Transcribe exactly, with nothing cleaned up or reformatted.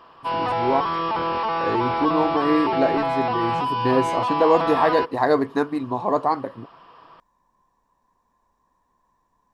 في الاسبوع، آه، يكونوا هما ايه، لا ينزل يشوف الناس، عشان ده برضه حاجه، دي حاجه بتنمي المهارات عندك.